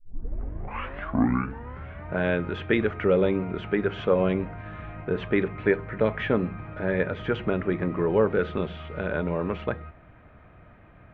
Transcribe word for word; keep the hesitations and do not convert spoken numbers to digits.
Uh, the speed of drilling, the speed of sowing, the speed of plate production, uh, it's just meant we can grow our business uh, enormously.